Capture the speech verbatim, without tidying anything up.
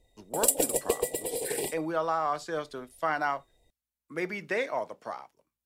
work through the problems, and we allow ourselves to find out maybe they are the problem.